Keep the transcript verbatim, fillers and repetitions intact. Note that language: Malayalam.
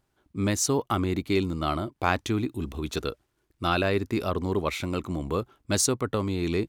മെസോ അമേരിക്കയിൽ നിന്നാണ് പാറ്റോലി ഉത്ഭവിച്ചത്, നാലായിരത്തി അറുന്നൂറ് വർഷങ്ങൾക്ക് മുമ്പ് മെസൊപ്പൊട്ടേമിയയിലെ